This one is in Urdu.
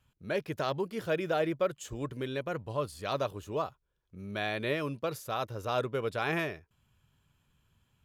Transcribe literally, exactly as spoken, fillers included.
میں کتابوں کی خریداری پر چھوٹ ملنے پر بہت زیادہ خوش ہوا۔ میں نے ان پر سات ہزار روپے بچائے ہیں!